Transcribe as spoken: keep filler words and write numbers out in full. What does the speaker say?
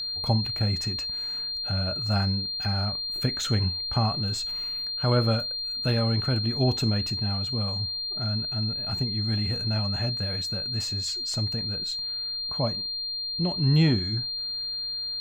complicated uh, than our fixed-wing partners. However, they are incredibly automated now as well. And, and I think you really hit the nail on the head there, is that this is something that's quite not new,